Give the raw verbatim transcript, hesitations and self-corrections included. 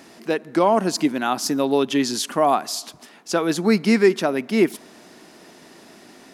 that God has given us in the Lord Jesus Christ. So as we give each other gifts,